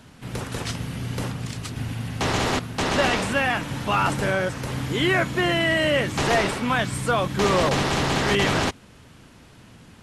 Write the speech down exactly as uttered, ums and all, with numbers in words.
Take that, bastards! Yippee! They smash so cool! Dream